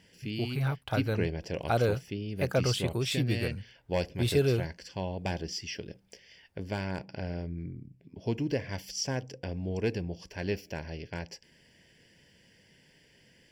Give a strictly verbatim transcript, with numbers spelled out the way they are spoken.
उखै हाबथागोन आरो एकादशीखौ सिबिगोन बिसोरो بررسی شده و حدود هفتصد مورد مختلف در حقیقت